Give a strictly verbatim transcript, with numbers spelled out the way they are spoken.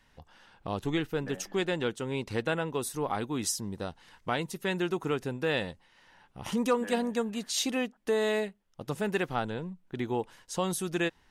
어, 독일 팬들 네. 축구에 대한 열정이 대단한 것으로 알고 있습니다. 마인츠 팬들도 그럴 텐데 한 경기 네. 한 경기 치를 때 어떤 팬들의 반응 그리고 선수들의